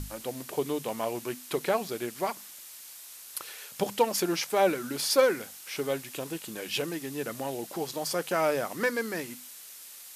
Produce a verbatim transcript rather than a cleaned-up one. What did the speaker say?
dans mon prono, dans ma rubrique Tocard, vous allez le voir. Pourtant, c'est le cheval, le seul cheval du Quintet qui n'a jamais gagné la moindre course dans sa carrière. Mais, mais, mais,